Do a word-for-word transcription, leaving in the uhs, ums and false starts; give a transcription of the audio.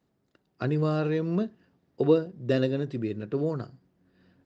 අනිවාර්යයෙන්ම ඔබ දැනගෙන තිබෙන්නට ඕන.